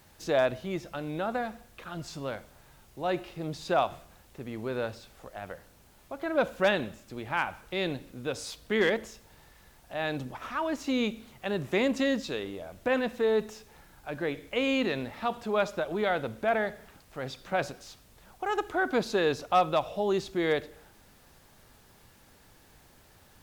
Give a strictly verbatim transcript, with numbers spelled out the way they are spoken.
said, he's another counselor like himself to be with us forever. What kind of a friend do we have in the Spirit? And how is he an advantage, a benefit, a great aid and help to us that we are the better for his presence? What are the purposes of the Holy Spirit